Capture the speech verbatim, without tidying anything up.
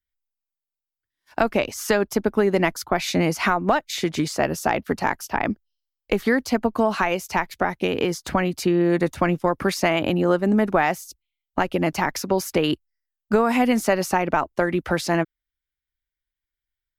Okay, so typically the next question is, how much should you set aside for tax time? If your typical highest tax bracket is twenty-two to twenty-four percent and you live in the Midwest, like in a taxable state, go ahead and set aside about thirty percent of